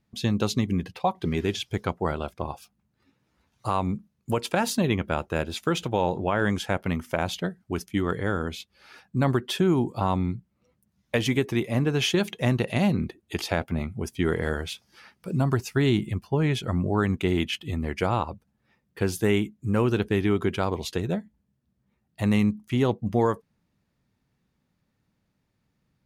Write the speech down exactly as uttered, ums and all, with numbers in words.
in, doesn't even need to talk to me. They just pick up where I left off. Um, what's fascinating about that is, first of all, wiring's happening faster with fewer errors. Number two, um, as you get to the end of the shift, end to end, it's happening with fewer errors. But number three, employees are more engaged in their job because they know that if they do a good job, it'll stay there. And they feel more